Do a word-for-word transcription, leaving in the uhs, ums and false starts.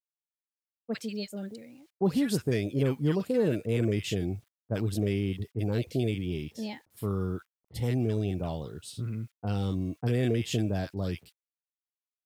What deviates from doing it? Well, here's the thing. You know, you're looking at an animation that was made in nineteen eighty-eight yeah. for ten million dollars. Mm-hmm. Um, an animation that, like,